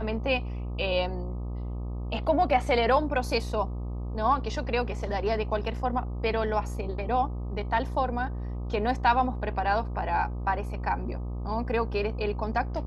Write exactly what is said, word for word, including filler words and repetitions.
Eh, es como que aceleró un proceso, ¿no? Que yo creo que se daría de cualquier forma, pero lo aceleró de tal forma que no estábamos preparados para, para ese cambio, ¿no? Creo que el, el contacto